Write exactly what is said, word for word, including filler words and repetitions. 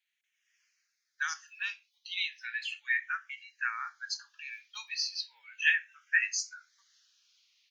Daphne utilizza le sue abilità per scoprire dove si svolge una festa.